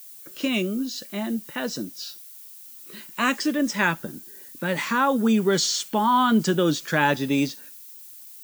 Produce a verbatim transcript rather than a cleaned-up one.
kings and peasants. Accidents happen, but how we respond to those tragedies